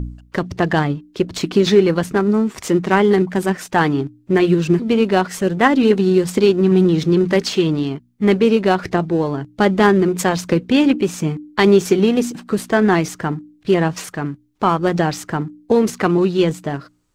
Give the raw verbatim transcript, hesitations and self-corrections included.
Каптагай. Кипчаки жили в основном в центральном Казахстане, на южных берегах Сырдарьи в ее среднем и нижнем течении, на берегах Тобола. По данным царской переписи, они селились в Кустанайском, Перовском, Павлодарском, Омском уездах.